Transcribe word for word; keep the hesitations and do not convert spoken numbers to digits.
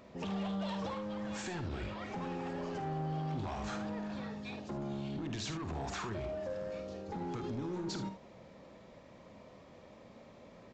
family, love. We deserve all three. But millions of